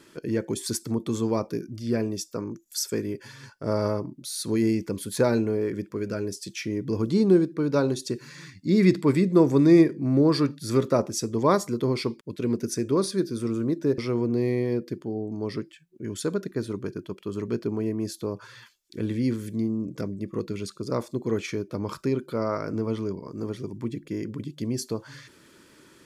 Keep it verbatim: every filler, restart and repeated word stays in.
якось систематизувати діяльність там в сфері е, своєї там соціальної відповідальності чи благодійної відповідальності. І, відповідно, вони можуть звертатися до вас для того, щоб отримати цей досвід і зрозуміти, що вони, типу, можуть і у себе таке зробити. Тобто зробити моє місто Львів, там Дніпро, ти вже сказав, ну, коротше, там Ахтирка, неважливо, неважливо, будь-яке, будь-яке місто.